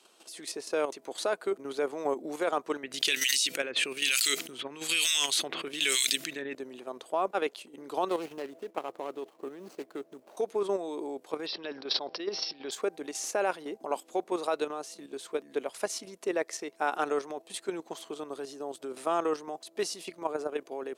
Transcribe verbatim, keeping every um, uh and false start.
successeurs. C'est pour ça que nous avons ouvert un pôle médical municipal à Surville, que nous en ouvrirons en centre-ville au début de l'année deux mille vingt-trois, avec une grande originalité par rapport à d'autres communes, c'est que nous proposons aux professionnels de santé, s'ils le souhaitent, de les salarier. On leur proposera demain, s'ils le souhaitent, de leur faciliter l'accès à un logement, puisque nous construisons une résidence de vingt logements spécifiquement réservés pour les